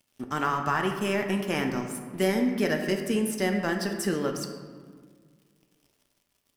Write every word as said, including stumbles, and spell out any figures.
on all body care and candles. Then get a fifteen stem bunch of tulips